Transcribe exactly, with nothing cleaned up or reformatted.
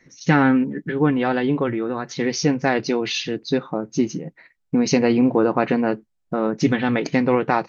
像如果你要来英国旅游的话，其实现在就是最好的季节，因为现在英国的话，真的呃基本上每天都是大